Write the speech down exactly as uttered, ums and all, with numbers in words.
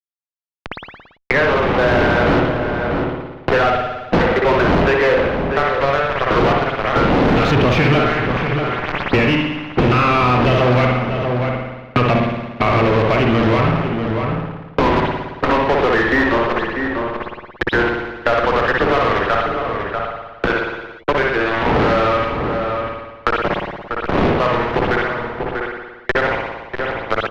La situació és la que ha dit, n'ha desahogat, no tant a l'Europa League, no Joan? No es pot haver dit, no es pot haver dit, no. Que pot aquesta és la realitat, la realitat. No veig que